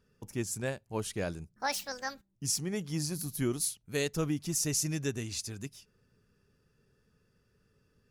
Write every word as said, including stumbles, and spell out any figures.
Podcast'ine hoş geldin. Hoş buldum. İsmini gizli tutuyoruz ve tabii ki sesini de değiştirdik.